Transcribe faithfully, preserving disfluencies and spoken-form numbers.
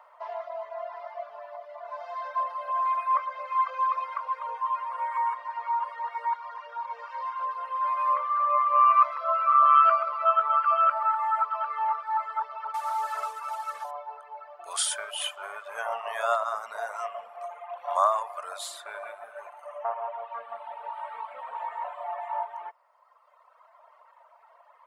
Bu süslü dünyanın mavrası,